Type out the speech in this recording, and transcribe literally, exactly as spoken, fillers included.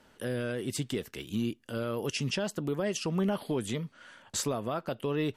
этикеткой. И очень часто бывает, что мы находим слова, которые